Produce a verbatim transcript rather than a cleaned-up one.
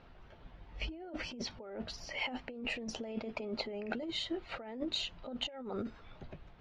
Few of his works have been translated into English, French or German.